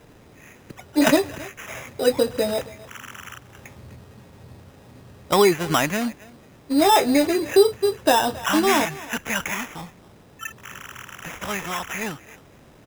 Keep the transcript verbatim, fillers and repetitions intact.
Like this minute. Oh wait, is this my turn? Yeah, you're gonna poop this fast. Come oh, on. Hooktail Castle. This story's all true.